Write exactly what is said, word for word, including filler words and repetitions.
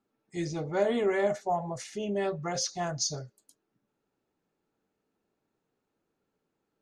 is a very rare form of female breast cancer.